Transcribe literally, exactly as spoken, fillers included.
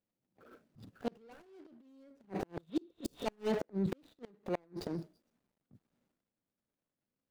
It lijegebiet hat in rike seit yn bisten en planten.